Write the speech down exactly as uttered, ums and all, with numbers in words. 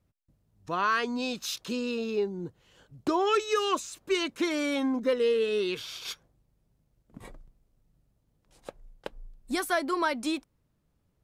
Panichkin, do you speak English? Yes, I do, my dear.